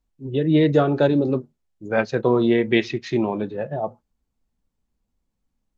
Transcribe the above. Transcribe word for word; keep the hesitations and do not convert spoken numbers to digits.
यार ये जानकारी मतलब, वैसे तो ये बेसिक सी नॉलेज है। आप